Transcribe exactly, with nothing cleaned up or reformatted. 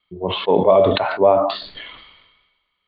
فوق بعض وتحت بعض.